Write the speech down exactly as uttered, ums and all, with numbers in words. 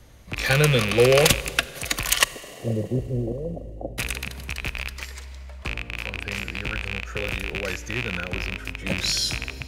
Canon and lore in the Disney world. One thing that the original trilogy always did, and that was introduce